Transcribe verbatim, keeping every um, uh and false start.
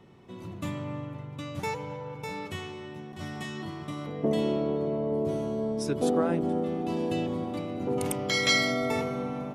Subscribe.